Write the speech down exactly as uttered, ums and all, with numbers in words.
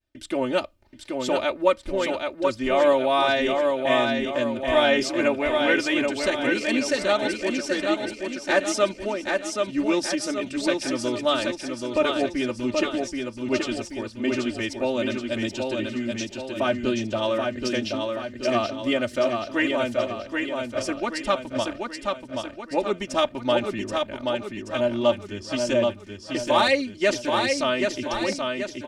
keeps going up. Keeps going so up. At what point so at what does the R O I, the R O I and, and the price, you know, where, where do they intersect? And he, and he said, at some point, at some you will see some intersection of those lines, but it won't be in the blue chip, which is, of course, Major League Baseball, and they just did a huge five billion dollars extension. The N F L, great line value, great line value. I said, what's top of mind? What's top of mind? What would be top of mind for you right now? And I loved this. He said, if I yesterday signed a